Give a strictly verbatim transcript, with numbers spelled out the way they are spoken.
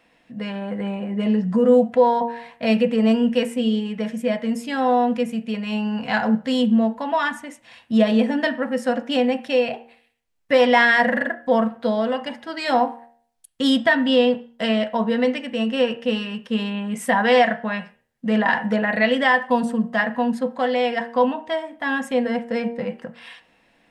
de- de- del grupo eh, que tienen que si déficit de atención, que si tienen eh, autismo, ¿cómo haces? Y ahí es donde el profesor tiene que pelar por todo lo que estudió y también, eh, obviamente, que tiene que, que- que saber, pues, de la, de la realidad, consultar con sus colegas, cómo ustedes están haciendo esto, esto, esto.